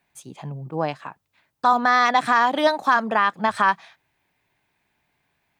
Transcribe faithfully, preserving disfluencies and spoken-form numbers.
สีธนูด้วยค่ะต่อมานะคะเรื่องความรักนะคะ